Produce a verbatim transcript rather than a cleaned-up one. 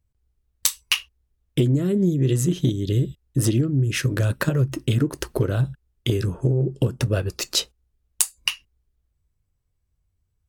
Enyanya ibiri zihiire ziri omu maisho ga karoti erikutukura eriho otubabi tukye.